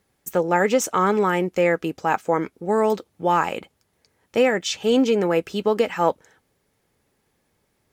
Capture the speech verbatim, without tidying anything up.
is the largest online therapy platform worldwide. They are changing the way people get help